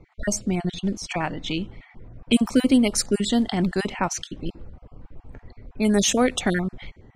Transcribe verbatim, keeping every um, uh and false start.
pest management strategy, including exclusion and good housekeeping. In the short term,